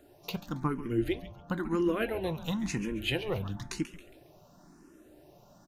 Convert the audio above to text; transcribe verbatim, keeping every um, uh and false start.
kept the boat moving, but it relied on an engine and generator to keep